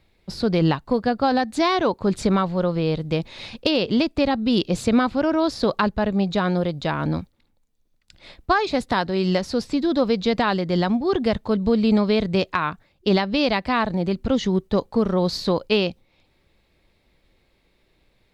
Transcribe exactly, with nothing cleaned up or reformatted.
della Coca-Cola zero col semaforo verde e lettera B e semaforo rosso al parmigiano reggiano. Poi c'è stato il sostituto vegetale dell'hamburger col bollino verde A e la vera carne del prosciutto col rosso E.